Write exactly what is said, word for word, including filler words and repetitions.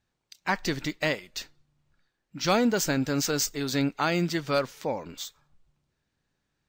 Activity eight. Join the sentences using ing verb forms.